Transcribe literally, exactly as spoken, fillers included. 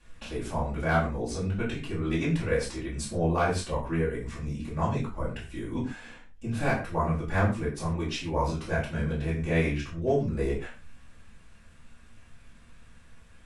fond of animals and particularly interested in small livestock rearing from the economic point of view. In fact, one of the pamphlets on which he was at that moment engaged warmly